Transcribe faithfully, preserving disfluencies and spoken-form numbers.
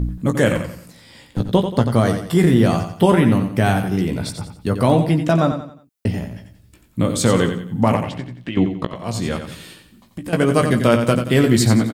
No kerro. No totta kai kirjaa Torinon Kääriliinasta, joka onkin tämän eheinen. No se oli varmasti tiukka asia. Pitää vielä tarkentaa, että Elvishän